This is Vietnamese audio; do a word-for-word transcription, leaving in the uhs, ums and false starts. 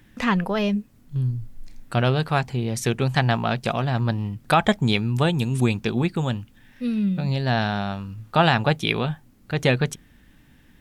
thành của em. Ừ. Còn đối với Khoa thì sự trưởng thành nằm ở chỗ là mình có trách nhiệm với những quyền tự quyết của mình. Ừ. Có nghĩa là có làm có chịu á, có chơi có chịu.